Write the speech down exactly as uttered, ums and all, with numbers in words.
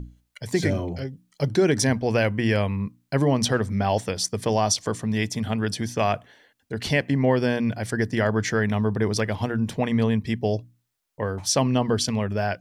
I think so, a, a, a good example of that would be um, everyone's heard of Malthus, the philosopher from the eighteen hundreds who thought there can't be more than, I forget the arbitrary number, but it was like one hundred twenty million people or some number similar to that